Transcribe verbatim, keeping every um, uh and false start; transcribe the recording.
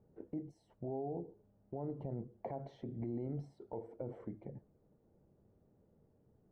Its wall one can catch a glimpse of Africa.